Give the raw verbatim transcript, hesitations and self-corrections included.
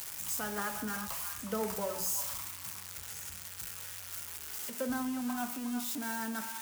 sa lahat na dough balls. Ito na yung mga finish na